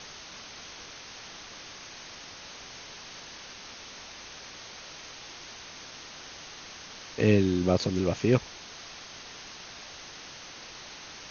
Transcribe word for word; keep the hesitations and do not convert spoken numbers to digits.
El Blasón del Vacío.